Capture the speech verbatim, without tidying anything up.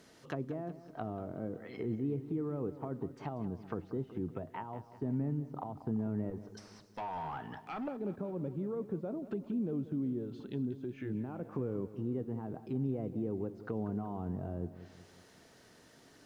I guess, uh, is he a hero? It's hard to tell in this first issue, but Al Simmons, also known as Spawn. I'm not going to call him a hero because I don't think he knows who he is in this issue. Not a clue. He doesn't have any idea what's going on. Uh,